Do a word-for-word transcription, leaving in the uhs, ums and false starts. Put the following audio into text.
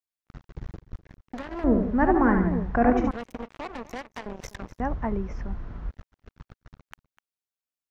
Да ну, нормально. Короче, взял Алису. Взял Алису.